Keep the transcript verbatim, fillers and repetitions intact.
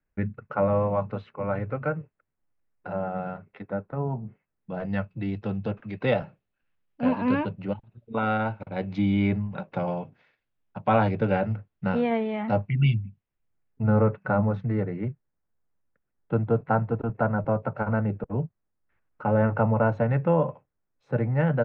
It- Kalau waktu sekolah itu kan eh, kita tuh banyak dituntut gitu ya, kayak Mm-mm. dituntut jualan lah, rajin atau apalah gitu kan. Nah, Iya, iya. tapi nih, menurut kamu sendiri, tuntutan-tuntutan atau tekanan itu, kalau yang kamu rasain itu seringnya